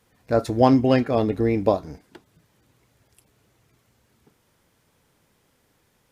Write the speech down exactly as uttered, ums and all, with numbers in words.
That's one blink on the green button.